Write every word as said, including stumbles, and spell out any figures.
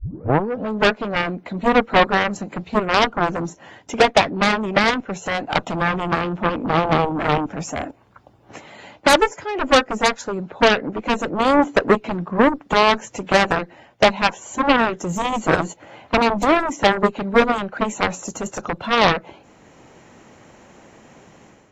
We're working on computer programs and computer algorithms to get that ninety-nine percent up to ninety-nine point nine nine nine percent. Now, this kind of work is actually important because it means that we can group dogs together that have similar diseases, and in doing so, we can really increase our statistical power.